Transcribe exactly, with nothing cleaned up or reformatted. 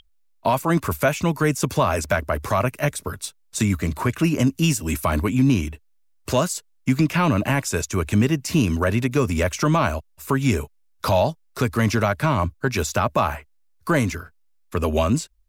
Offering professional-grade supplies backed by product experts so you can quickly and easily find what you need. Plus, you can count on access to a committed team ready to go the extra mile for you. Call, click Grainger dot com, or just stop by. Grainger, for the ones